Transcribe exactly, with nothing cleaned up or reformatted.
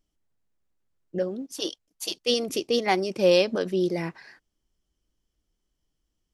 Đúng, chị chị tin chị tin là như thế, bởi vì là